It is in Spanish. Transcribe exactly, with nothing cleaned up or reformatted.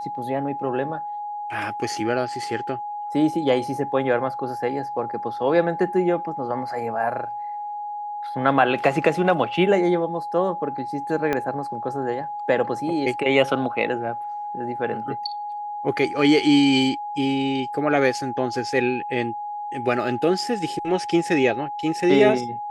y pues ya no hay problema. Ah, pues sí, ¿verdad? Sí es cierto. Sí, sí, y ahí sí se pueden llevar más cosas ellas, porque pues obviamente tú y yo pues nos vamos a llevar pues, una mal, casi casi una mochila, ya llevamos todo, porque el chiste es regresarnos con cosas de allá. Pero pues sí, es Okay. que ellas son mujeres, ¿verdad? Pues, es diferente. Ok, oye, ¿y, y cómo la ves entonces? El, en, bueno, entonces dijimos quince días, ¿no? Quince días. Sí,